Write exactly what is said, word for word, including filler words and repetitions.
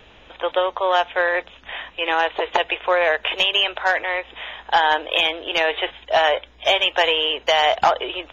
the local efforts. You know, as I said before, our Canadian partners, um, and, you know, just uh, anybody that,